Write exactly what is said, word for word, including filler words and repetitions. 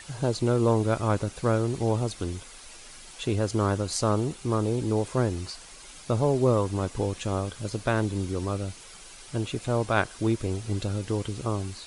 has no longer either throne or husband. She has neither son, money, nor friends. The whole world, my poor child, has abandoned your mother." And she fell back weeping into her daughter's arms.